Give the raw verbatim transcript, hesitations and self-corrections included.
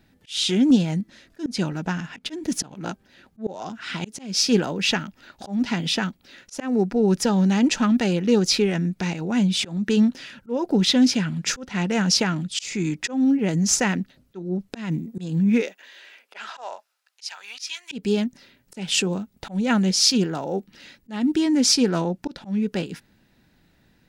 十年更久了吧，真的走了。我还在戏楼上，红毯上，三五步走南闯北，六七人百万雄兵，锣鼓声响，出台亮相，曲终人散，独伴明月。然后小鱼间那边再说同样的戏楼，南边的戏楼不同于北